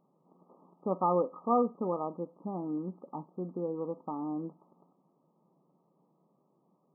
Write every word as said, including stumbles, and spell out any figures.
So if I look close to what I just changed, I should be able to find